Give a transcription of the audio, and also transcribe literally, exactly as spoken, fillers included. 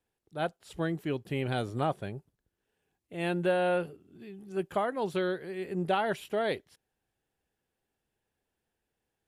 That Springfield team has nothing. And uh, the Cardinals are in dire straits.